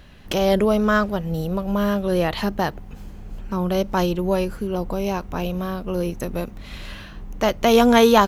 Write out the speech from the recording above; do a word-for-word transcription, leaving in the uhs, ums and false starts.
แกด้วยมากกว่านี้มากๆเลยอะถ้าแบบเราได้ไปด้วยคือเราก็อยากไปมากเลยแต่แบบแต่แต่ยังไงอยาก